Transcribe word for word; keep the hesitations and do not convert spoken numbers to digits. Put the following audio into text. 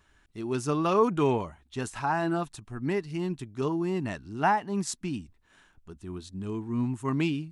It was a low door, just high enough to permit him to go in at lightning speed, but there was no room for me.